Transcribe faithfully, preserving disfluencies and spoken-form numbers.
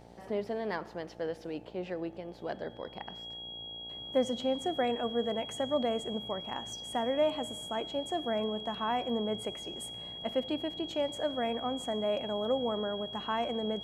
News and announcements for this week. Here's your weekend's weather forecast. There's a chance of rain over the next several days in the forecast. Saturday has a slight chance of rain with the high in the mid sixties. A fifty fifty chance of rain on Sunday and a little warmer with the high in the mid